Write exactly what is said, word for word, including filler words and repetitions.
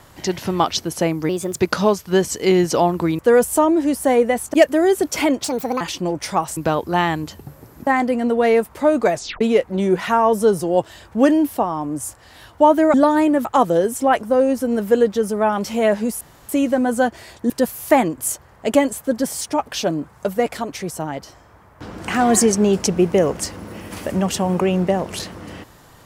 For much the same reasons, because this is on green. There are some who say this, yet there is a tension for the National Trust Belt land, standing in the way of progress, be it new houses or wind farms, while there are a line of others, like those in the villages around here, who see them as a defence against the destruction of their countryside. Houses need to be built, but not on green belt.